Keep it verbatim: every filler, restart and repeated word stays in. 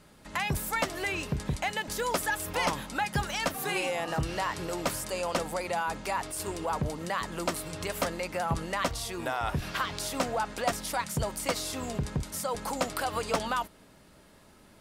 Ain't friendly, and the juice I spit uh, make them envy. Yeah, and I'm not new. Stay on the radar, I got to. I will not lose. We different, nigga. I'm not you. Nah. Hot chew, I bless tracks, no tissue. So cool, cover your mouth.